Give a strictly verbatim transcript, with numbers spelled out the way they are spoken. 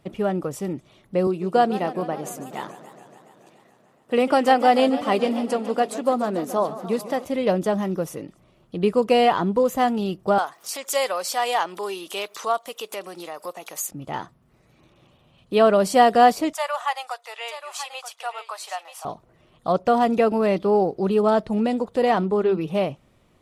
발표한 것은 매우 유감이라고 말했습니다. 블링컨 장관은 바이든 행정부가 출범하면서 뉴스타트를 연장한 것은 미국의 안보상 이익과 실제 러시아의 안보 이익에 부합했기 때문이라고 밝혔습니다. 이어 러시아가 실제로 하는 것들을 유심히 지켜볼 것이라면서 어떠한 경우에도 우리와 동맹국들의 안보를 위해